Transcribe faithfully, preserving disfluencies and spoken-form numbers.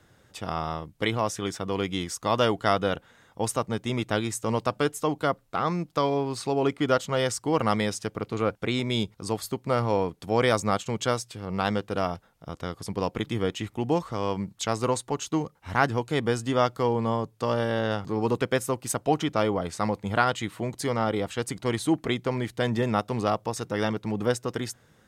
a prihlásili sa do ligy, skladajú káder, ostatné týmy takisto. No tá päťstovka, tam to slovo likvidačné je skôr na mieste, pretože príjmy zo vstupného tvoria značnú časť, najmä teda, tak ako som povedal, pri tých väčších kluboch, časť rozpočtu. Hrať hokej bez divákov, no to je, lebo do tej päťstovky sa počítajú aj samotní hráči, funkcionári a všetci, ktorí sú prítomní v ten deň na tom zápase, tak dajme tomu dvesto tristo.